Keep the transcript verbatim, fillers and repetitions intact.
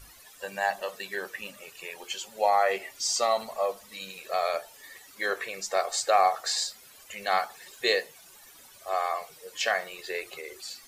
than that of the European A K, which is why some of the uh, European style stocks do not fit um, the Chinese A Ks.